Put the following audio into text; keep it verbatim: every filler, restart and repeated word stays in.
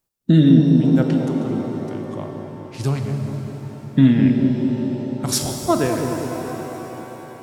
うん、みんなピンとくるというか、ひどいね。うん。なんかそこまで